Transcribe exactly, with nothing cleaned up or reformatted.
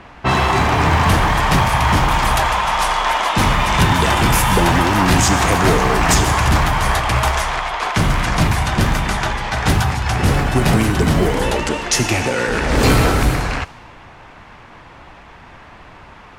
We bring the world together.